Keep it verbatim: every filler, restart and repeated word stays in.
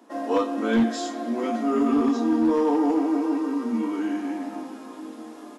What makes winters lonely